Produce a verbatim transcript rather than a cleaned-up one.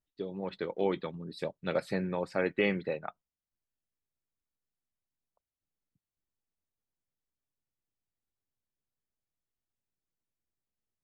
って思う人が多いと思うんですよ。なんか洗脳されて、みたいな。